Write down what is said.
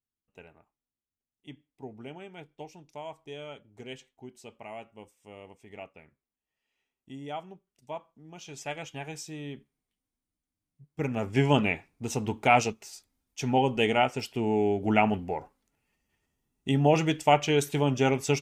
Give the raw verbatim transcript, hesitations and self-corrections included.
терена. И проблема им е точно това в тези грешки, които се правят в, в играта им. И явно това имаше сякаш някакси пренавиване да се докажат, че могат да играят срещу голям отбор. И може би това, че Стивън Джерард също